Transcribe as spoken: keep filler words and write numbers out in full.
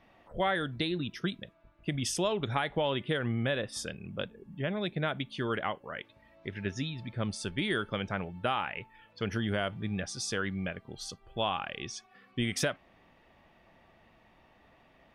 require daily treatment. Can be slowed with high-quality care and medicine, but generally cannot be cured outright. If the disease becomes severe, Clementine will die, so ensure you have the necessary medical supplies. If you accept